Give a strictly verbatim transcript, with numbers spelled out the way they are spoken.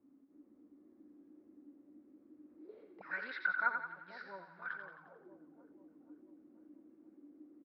Ты говоришь какао, ни слова, можно?